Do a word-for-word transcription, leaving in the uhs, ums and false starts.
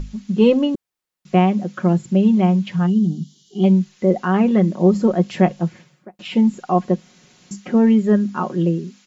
Gaming is banned across mainland China, and the island also attracts a fraction of the tourism outlay.